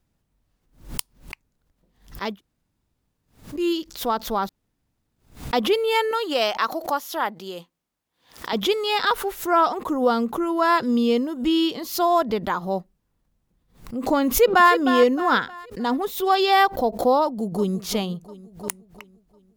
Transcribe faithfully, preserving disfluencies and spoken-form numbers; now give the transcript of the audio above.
Ad bi toatoa. Adwinneɛ no yɛ akokɔsradeɛ. Adwinneɛ afoforɔ nkuruwa nkuruwa mmienu bi nso deda hɔ. Nkontiba mmienu a n'ahosuo yɛ kɔkɔɔ gugu nkyɛn.